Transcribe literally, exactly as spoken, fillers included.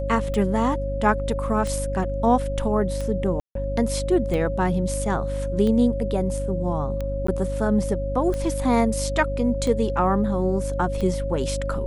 After that, Doctor Crofts got off towards the door and stood there by himself, leaning against the wall, with the thumbs of both his hands stuck into the armholes of his waistcoat.